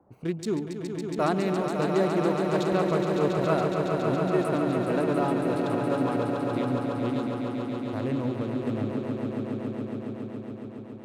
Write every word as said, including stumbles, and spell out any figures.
Fridge ತಾನೇನೋ ಸರಿಯಾಗಿರೋ ಕಷ್ಟಪಟ್ಟಿರೋ ಥರ ಒಂದೇ ಸಮಯ ಗಡಗಡ ಅಂತ ಶಬ್ದ ಮಾಡೋದು ತಲೆನೋವು ಬಂದಿದೆ ನನಗೆ.